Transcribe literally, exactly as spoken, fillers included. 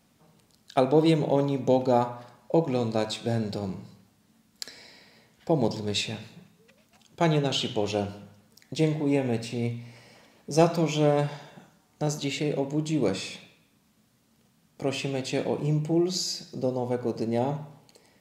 albowiem oni Boga oglądać będą. Pomódlmy się. Panie nasz i Boże, dziękujemy Ci za to, że nas dzisiaj obudziłeś. Prosimy Cię o impuls do nowego dnia,